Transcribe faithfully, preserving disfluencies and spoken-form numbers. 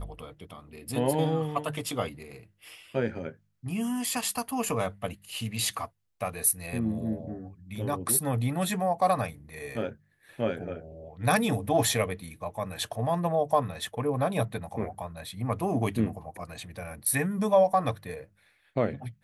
なことをやってたんで、全然畑違いで、はいはい。入社した当初がやっぱり厳しかったですね。うんうんうん。もう、なるほど。Linux のリの字もわからないんで、はい。はいはい。こう、何をどう調べていいかわかんないし、コマンドもわかんないし、これを何やってるのかもわはい。かんないし、今どう動いてるのかうん。もわかんないし、みたいな、全部がわかんなくて、はい。